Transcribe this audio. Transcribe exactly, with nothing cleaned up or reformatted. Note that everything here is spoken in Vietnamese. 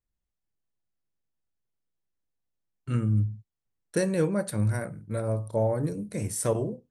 Ừ. Thế nếu mà chẳng hạn là có những kẻ xấu